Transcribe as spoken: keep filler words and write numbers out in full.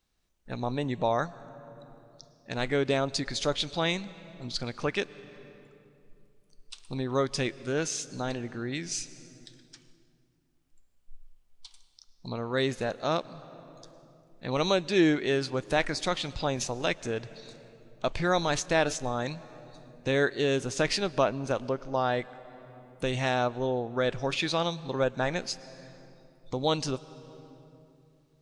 at my menu bar, and I go down to construction plane. I'm just going to click it. Let me rotate this ninety degrees. I'm going to raise that up. And what I'm going to do is, with that construction plane selected, up here on my status line, there is a section of buttons that look like they have little red horseshoes on them, little red magnets. The one to the